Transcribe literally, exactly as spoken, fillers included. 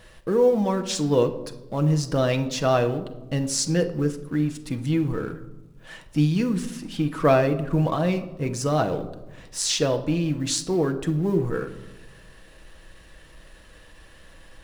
Earl March looked on his dying child, and smit with grief to view her. The youth, he cried, whom I exiled, shall be restored to woo her.